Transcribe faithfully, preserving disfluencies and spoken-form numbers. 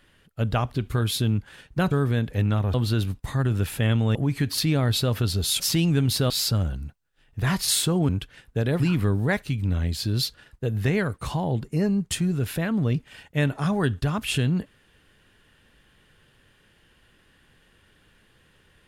adopted person, not servant and not ourselves as part of the family. We could see ourselves as a seeing themselves son. That's so important that every believer recognizes that they are called into the family, and our adoption